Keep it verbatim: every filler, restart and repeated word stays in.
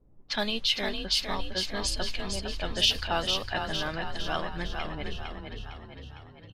Tunney chaired the Small Business Subcommittee of the Chicago Economic Development Committee.